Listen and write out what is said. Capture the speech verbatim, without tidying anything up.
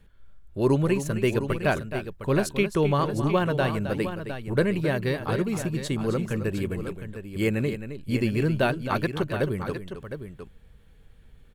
ஒருமுறை சந்தேகப்பட்டால் கொலஸ்டீடோமா உருவானதா என்பதை உடனடியாக அறுவை சிகிச்சை மூலம் கண்டறிய வேண்டும், ஏனெனில் இது இருந்தால் அகற்றப்பட வேண்டும்.